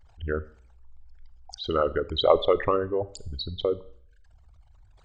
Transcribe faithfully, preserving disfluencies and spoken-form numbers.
here. So now I've got this outside triangle and this inside.